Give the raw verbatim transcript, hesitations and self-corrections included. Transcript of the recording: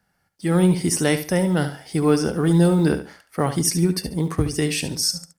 During his lifetime, he was renowned for his lute improvisations.